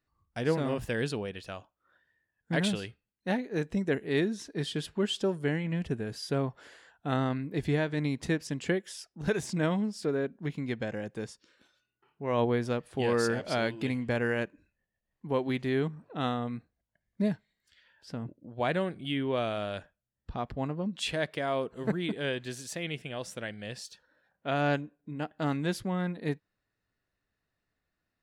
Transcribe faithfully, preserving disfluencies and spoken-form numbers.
I don't so, know if there is a way to tell. Actually. Yeah, I think there is. It's just we're still very new to this. So um, if you have any tips and tricks, let us know so that we can get better at this. We're always up for yes, uh, getting better at what we do. Um, yeah. So why don't you uh, pop one of them? Check out. Re- uh, does it say anything else that I missed? Uh, not, on this one, it